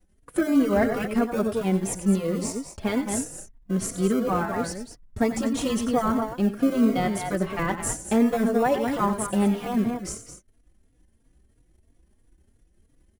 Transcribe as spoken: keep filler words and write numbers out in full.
For New York, a couple of canvas canoes, tents, mosquito bars, plenty of cheesecloth, including nets for the hats, and both light cots and hammocks.